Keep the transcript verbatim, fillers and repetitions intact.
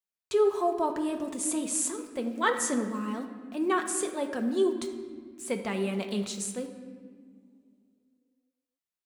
Do hope I'll be able to say something once in a while and not sit like a mute, said Diana anxiously.